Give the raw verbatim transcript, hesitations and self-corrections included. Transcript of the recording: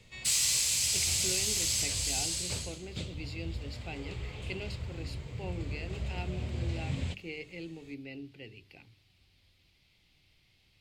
excloent respecte a altres formes o visions d'Espanya que no es corresponguen amb la que el moviment predica.